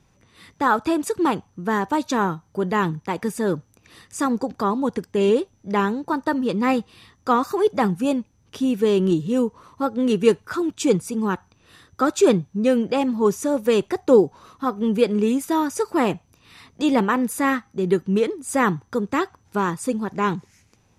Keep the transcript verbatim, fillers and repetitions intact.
tạo thêm sức mạnh và vai trò của Đảng tại cơ sở. Song cũng có một thực tế đáng quan tâm hiện nay, có không ít đảng viên khi về nghỉ hưu hoặc nghỉ việc không chuyển sinh hoạt. Có chuyển nhưng đem hồ sơ về cất tủ hoặc viện lý do sức khỏe. Đi làm ăn xa để được miễn giảm công tác và sinh hoạt Đảng.